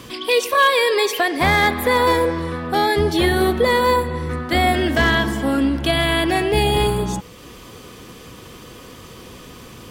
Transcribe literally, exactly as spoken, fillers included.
Ich freue mich von Herzen und juble, bin wach und gähne nicht.